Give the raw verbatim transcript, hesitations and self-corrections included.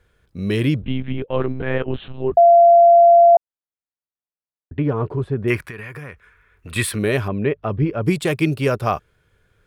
मेरी बीवी और मैं उस वो आंखों से देखते रह गए जिसमें हमने अभी अभी चेक इन किया था।